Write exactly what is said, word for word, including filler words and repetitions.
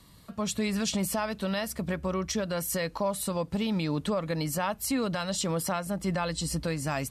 Pošto je izvršni savjet UNESCO preporučio da se Kosovo primi u tu organizaciju, danas ćemo saznati da li će se to i zaista